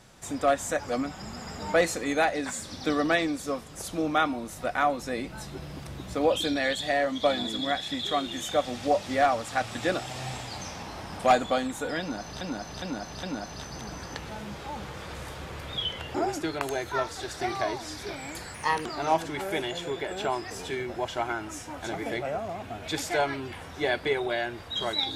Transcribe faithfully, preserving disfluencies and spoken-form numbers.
And dissect them, and basically that is the remains of small mammals that owls eat. So what's in there is hair and bones, and we're actually trying to discover what the owls had for dinner by the bones that are in there, in there, in there, in there. We're still going to wear gloves just in case, um, and after we finish we'll get a chance to wash our hands and everything. Just um, yeah, be aware and try